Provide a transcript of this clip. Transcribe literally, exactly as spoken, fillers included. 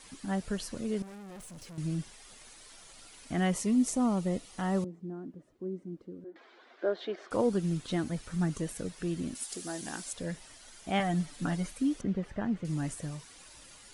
I persuaded her to listen to me, and I soon saw that I was not displeasing to her, though she scolded me gently for my disobedience to my master, and my deceit in disguising myself.